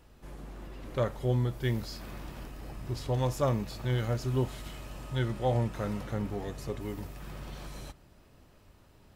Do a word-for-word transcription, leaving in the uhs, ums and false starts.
Da, Chrom mit Dings. Das war mal Sand. Ne, heiße Luft. Ne, wir brauchen keinen kein Borax da drüben.